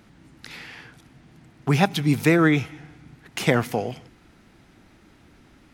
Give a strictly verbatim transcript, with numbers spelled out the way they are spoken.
We have to be very careful